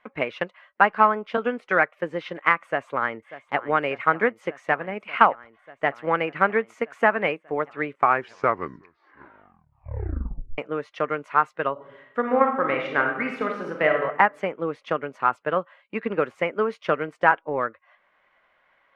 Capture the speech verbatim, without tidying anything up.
a patient by calling Children's Direct Physician Access Line at one eight hundred, six seven eight, HELP. That's one eight hundred, six seven eight, four three five seven. Saint Louis Children's Hospital. For more information on resources available at Saint Louis Children's Hospital, you can go to s t louis children's dot org.